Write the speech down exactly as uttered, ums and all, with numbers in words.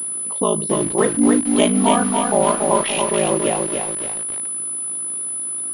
clubs in Britain, Denmark, or Australia.